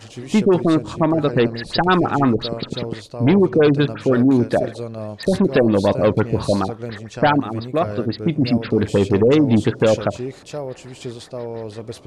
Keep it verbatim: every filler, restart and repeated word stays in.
Titel van het programma dat heet Samen aan de slag. Nieuwe keuzes voor een nieuwe tijd. Zeg meteen nog wat over het programma. Samen aan de slag, dat is typisch iets voor de V V D die zichzelf gaat